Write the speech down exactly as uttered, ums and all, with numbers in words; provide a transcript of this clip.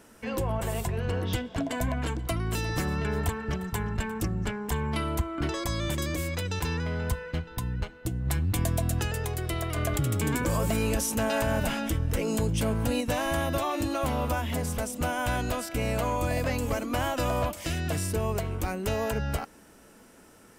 You want that good shit. No digas nada, ten mucho cuidado, no bajes las manos que hoy vengo armado. Me sobra el valor pa